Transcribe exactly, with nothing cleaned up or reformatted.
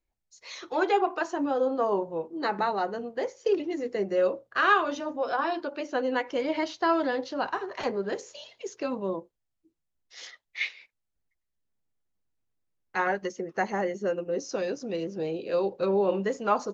Onde eu vou passar meu ano novo? Na balada no The Sims, entendeu? Ah, hoje eu vou. Ah, eu tô pensando em ir naquele restaurante lá. Ah, é no The Sims que eu vou. Ah, o The Sims tá realizando meus sonhos mesmo, hein? Eu, eu amo desse. Nossa,